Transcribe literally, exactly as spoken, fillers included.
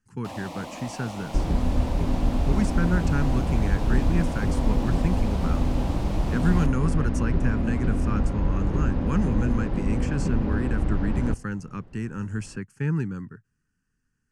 quote here, but she says this: "What we spend our time looking at greatly affects what we're thinking about. Everyone knows what it's like to have negative thoughts while online. One woman might be anxious and worried after reading a friend's update on her sick family member.